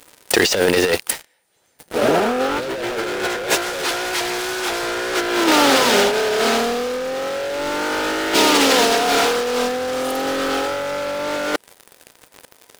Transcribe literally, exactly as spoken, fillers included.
three seventy Z.